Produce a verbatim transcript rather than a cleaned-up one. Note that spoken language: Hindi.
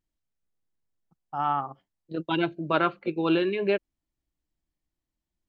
हाँ, जो बर्फ बर्फ के गोले नहीं गिर।